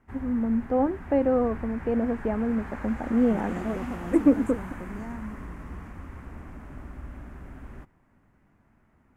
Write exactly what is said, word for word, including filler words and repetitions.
un montón, pero como que nos hacíamos mucha compañía, ¿no?